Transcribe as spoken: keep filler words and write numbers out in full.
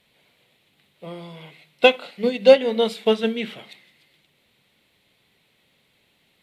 Так, ну и далее у нас фаза мифа.